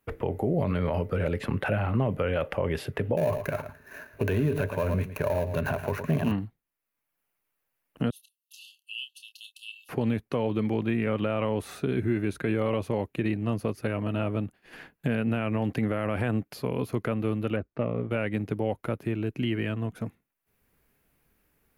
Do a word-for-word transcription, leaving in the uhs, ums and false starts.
på att gå nu och har börjat liksom träna och börjat ta sig tillbaka. Och det är ju tack vare mycket av den här forskningen. Mm. Just. Få nytta av den både i att lära oss hur vi ska göra saker innan så att säga, men även eh, när någonting väl har hänt så, så kan det underlätta vägen tillbaka till ett liv igen också.